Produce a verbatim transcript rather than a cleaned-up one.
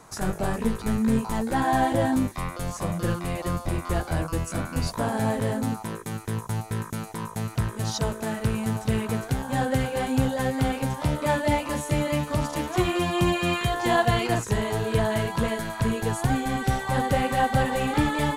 Sabbar rytmen i alarm som drar ner den pigga arbetsatmosfären. Jag tjatar i en träget, jag vägrar gilla läget, jag vägrar se det konstruktivt, jag vägrar svälja er glättiga stil, jag vägrar bara ringa